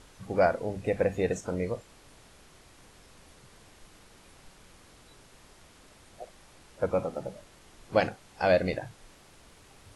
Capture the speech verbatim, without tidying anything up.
jugar un ¿qué prefieres conmigo? Toco, toco, toco. Bueno, a ver, mira.